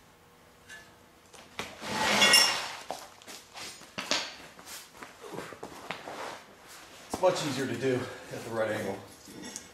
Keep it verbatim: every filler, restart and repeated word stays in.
It's much easier to do at the right angle.